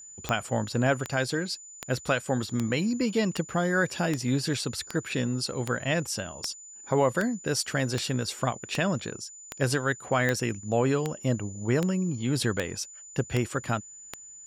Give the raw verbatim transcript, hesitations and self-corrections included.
platforms and advertisers, as platforms may begin to prioritize user subscriptions over ad sales. However, this transition is fraught with challenges, as it requires a loyal and willing user base to pay for content.